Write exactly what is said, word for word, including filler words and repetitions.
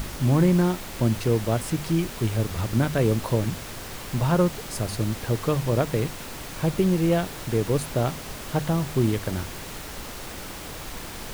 ᱢᱚᱬᱮᱱᱟᱜ ᱯᱚᱧᱪᱚ ᱵᱟᱨᱥᱤᱠᱤ ᱩᱭᱦᱟᱹᱨ ᱵᱷᱟᱵᱽᱱᱟ ᱛᱟᱭᱚᱢ ᱠᱷᱚᱱ ᱵᱷᱟᱨᱚᱛ ᱥᱟᱥᱚᱱ ᱴᱷᱟᱹᱣᱠᱟᱹ ᱦᱚᱨᱟᱛᱮ ᱦᱟᱹᱴᱤᱧ ᱨᱮᱭᱟᱜ ᱵᱮᱵᱚᱥᱛᱟ ᱦᱟᱛᱟᱣ ᱦᱩᱭ ᱟᱠᱟᱱᱟ ᱾